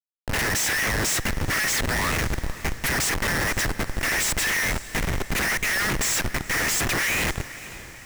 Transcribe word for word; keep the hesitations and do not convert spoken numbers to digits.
For sales, press one. For support, press two. For accounts, press three.